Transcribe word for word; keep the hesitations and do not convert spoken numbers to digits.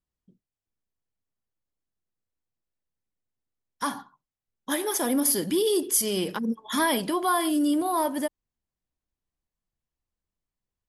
あ、あります、あります。ビーチ、あの、はい、ドバイにもアブダ